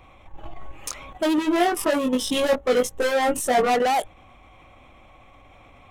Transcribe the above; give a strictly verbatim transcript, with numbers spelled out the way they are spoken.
El video fue dirigido por Esteban Zabala